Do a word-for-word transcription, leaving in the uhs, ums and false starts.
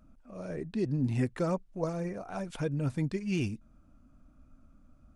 I didn't hiccup. Why, I've had nothing to eat.